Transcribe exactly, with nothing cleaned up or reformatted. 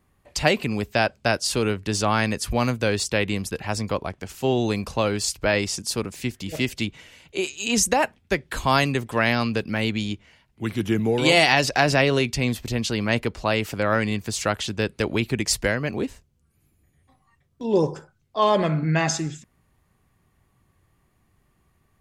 taken with that that sort of design. It's one of those stadiums that hasn't got like the full enclosed space. It's sort of fifty-fifty. Is that the kind of ground that maybe we could do more yeah, on? as as A-League teams potentially make a play for their own infrastructure that, that we could experiment with? Look, I'm a massive